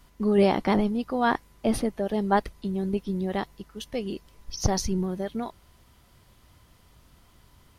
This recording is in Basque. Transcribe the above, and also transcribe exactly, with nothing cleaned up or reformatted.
Gure akademikoa ez zetorren bat inondik inora ikuspegi sasi moderno